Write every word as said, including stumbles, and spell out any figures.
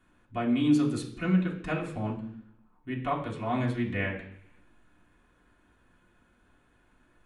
By means of this primitive telephone, we talked as long as we dared.